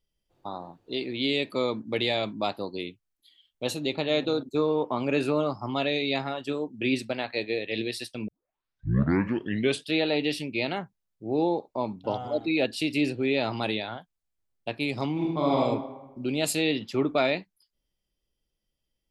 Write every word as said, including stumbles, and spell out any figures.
हाँ, ये ये एक बढ़िया बात हो गई। वैसे देखा जाए तो जो अंग्रेजों हमारे यहाँ जो ब्रिज बना के गए, रेलवे सिस्टम, जो इंडस्ट्रियलाइजेशन किया ना, वो अ, बहुत हाँ ही अच्छी चीज हुई है हमारे यहाँ, ताकि हम अ, दुनिया से जुड़ पाए।